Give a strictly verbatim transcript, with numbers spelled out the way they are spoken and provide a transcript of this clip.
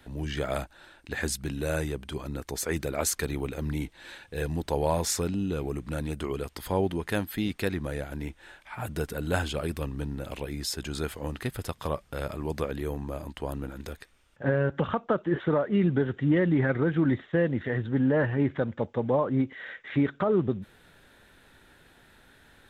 موجعة لحزب الله. يبدو أن التصعيد العسكري والأمني متواصل ولبنان يدعو للتفاوض، وكان في كلمة يعني حادة اللهجة أيضا من الرئيس جوزيف عون. كيف تقرأ الوضع اليوم أنطوان من عندك؟ تخطت إسرائيل باغتيالها الرجل الثاني في حزب الله هيثم طبطبائي في قلب